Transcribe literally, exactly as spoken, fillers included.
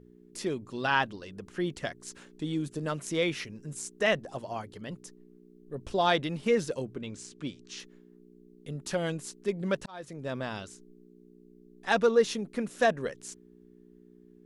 too gladly the pretext to use denunciation instead of argument, replied in his opening speech, in turn stigmatizing them as abolition Confederates.